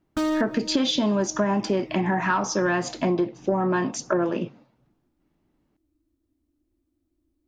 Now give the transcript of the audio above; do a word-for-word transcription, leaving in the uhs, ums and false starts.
Her petition was granted and her house arrest ended four months early.